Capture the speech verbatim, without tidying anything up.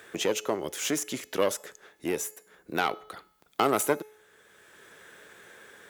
Ucieczką od wszystkich trosk jest nauka. A następnie